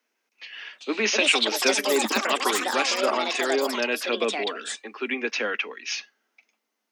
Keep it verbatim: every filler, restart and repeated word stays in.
Movie Central was designated to operate west of the Ontario-Manitoba border, including the territories.